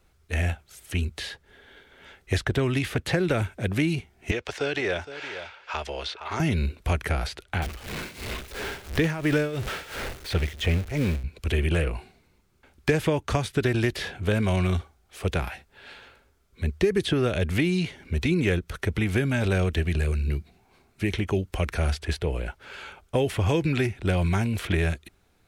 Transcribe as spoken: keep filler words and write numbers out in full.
Ja, fint. Jeg skal dog lige fortælle dig, at vi her på thirty har vores egen podcast-app. Det har vi lavet, så vi kan tjene penge på det, vi laver. Derfor koster det lidt hver måned for dig. Men det betyder, at vi med din hjælp kan blive ved med at lave det, vi laver nu. Virkelig god podcast-historier. Og forhåbentlig laver mange flere